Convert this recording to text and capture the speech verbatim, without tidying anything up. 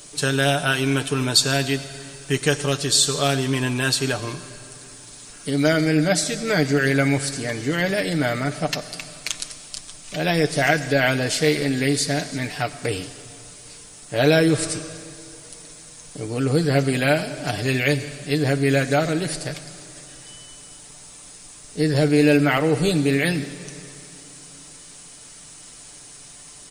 ابتلى أئمة المساجد بكثرة السؤال من الناس لهم. إمام المسجد ما جعل مفتيا، يعني جعل إماما فقط، فلا يتعدى على شيء ليس من حقه، فلا يفتي. يقول له اذهب إلى أهل العلم، اذهب إلى دار الإفتاء، اذهب إلى المعروفين بالعلم.